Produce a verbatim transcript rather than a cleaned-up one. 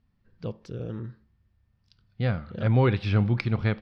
Dat, um, ja, ja, en mooi dat je zo'n boekje nog hebt